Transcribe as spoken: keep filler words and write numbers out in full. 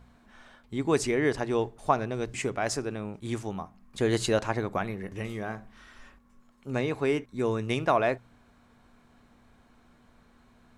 一过节日他就换的那个雪白色的那种衣服嘛，就起到他是个管理人人员。每一回有领导来